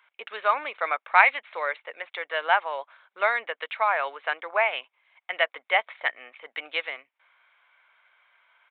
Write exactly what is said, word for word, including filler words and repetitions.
It was only from a private source that Mister de Level learned that the trial was underway and that the death sentence had been given.